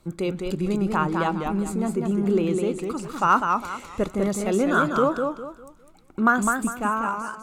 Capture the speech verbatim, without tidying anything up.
che vive in Italia, un insegnante di inglese, che cosa fa per tenersi allenato? Mastica